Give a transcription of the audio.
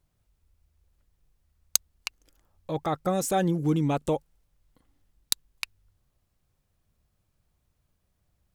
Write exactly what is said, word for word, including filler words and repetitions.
Okaka sa ni ugoni mato.